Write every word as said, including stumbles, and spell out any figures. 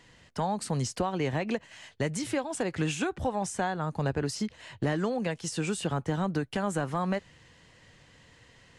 son histoire, les règles, la différence avec le jeu provençal, hein, qu'on appelle aussi la longue, hein, qui se joue sur un terrain de quinze à vingt mètres.